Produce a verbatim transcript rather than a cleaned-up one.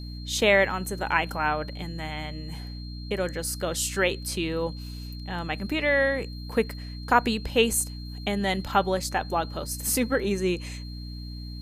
share it onto the iCloud, and then it'll just go straight to uh, my computer, quick copy, paste, and then publish that blog post. Super easy.